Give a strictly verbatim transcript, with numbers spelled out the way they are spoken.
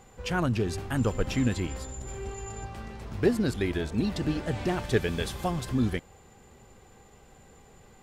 challenges and opportunities. Business leaders need to be adaptive in this fast-moving